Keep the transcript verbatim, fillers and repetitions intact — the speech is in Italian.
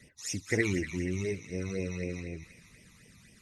si crede, eh,